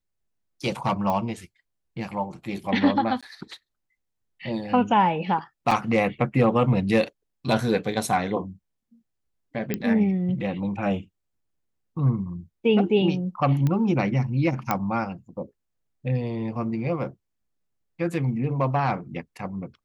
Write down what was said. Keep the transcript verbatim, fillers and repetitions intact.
เกลียดความร้อนเนี่ยสิอยากลองเกลียดความร้อนมากเอเข้าใจอค่ะตากแดดแป๊บเดียวก็เหมือนเยอะระเหิดไปกระสายลมกลายเป็นไออืแดมดเมืองไทยอืมจก็ริงมีความจริงก็มีหลายอย่างที่อยากทำมากแบบเออความจริงก็แบบก็จะมีเรื่องบ้าๆแบบอยากทำแบบ